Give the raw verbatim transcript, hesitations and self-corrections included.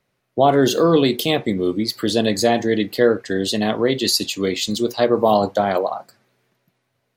Waters' early, campy movies present exaggerated characters and outrageous situations with hyperbolic dialogue.